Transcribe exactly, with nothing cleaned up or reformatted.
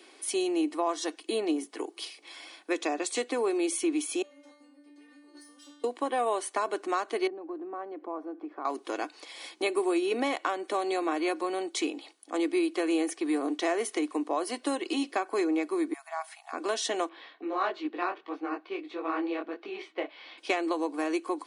Visini, Dvožak i niz drugih. Večeras ćete u emisiji Visini upravo Stabat Mater jednog od manje poznatih autora. Njegovo ime Antonio Maria Bononcini. On je bio italijanski violončelista i kompozitor i, kako je u njegovoj biografiji naglašeno, mlađi brat poznatijeg Giovannija Battiste, Handlovog velikog